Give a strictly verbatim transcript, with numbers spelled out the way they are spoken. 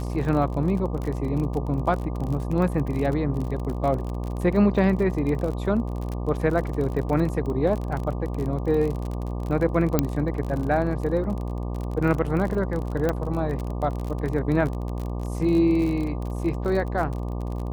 si eso no va conmigo porque sería muy poco empático, no, no me sentiría bien, me sentiría culpable. Sé que mucha gente decidiría esta opción por ser la que te, te pone en seguridad, aparte que no te, no te pone en condición de que te laven el cerebro, pero una persona creo que buscaría la forma de escapar, porque si al final, si, si estoy acá